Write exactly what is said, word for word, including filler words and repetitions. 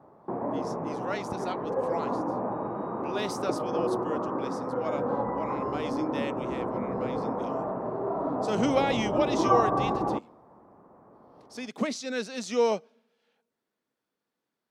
He's, he's raised us up with Christ, blessed us with all spiritual blessings. What, a, what an amazing dad we have, what an amazing God. So who are you? What is your identity? See, the question is, is your